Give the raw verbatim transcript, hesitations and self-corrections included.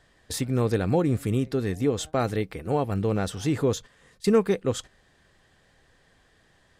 signo del amor infinito de Dios Padre que no abandona a sus hijos, sino que los